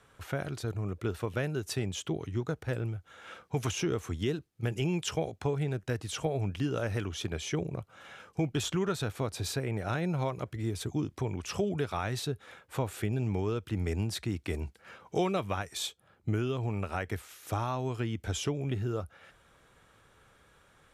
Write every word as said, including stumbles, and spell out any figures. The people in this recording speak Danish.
forfærdelse, at hun er blevet forvandlet til en stor yuccapalme. Hun forsøger at få hjælp, men ingen tror på hende, da de tror, hun lider af hallucinationer. Hun beslutter sig for at tage sagen i egen hånd og begiver sig ud på en utrolig rejse for at finde en måde at blive menneske igen. Undervejs møder hun en række farverige personligheder.